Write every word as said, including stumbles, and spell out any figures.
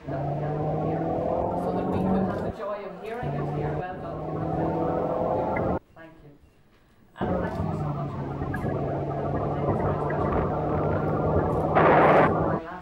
so that we could have the joy of hearing it here. Well done. Thank you. And thank you so much.